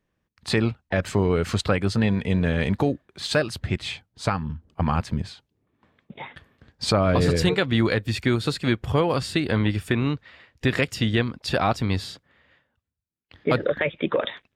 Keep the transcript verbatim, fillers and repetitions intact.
til at få, få strikket sådan en, en, en god salgspitch sammen om Artemis. Ja. Så, og så øh... tænker vi jo, at vi skal jo, så skal vi prøve at se, om vi kan finde det rigtige hjem til Artemis. Det er og, rigtig godt.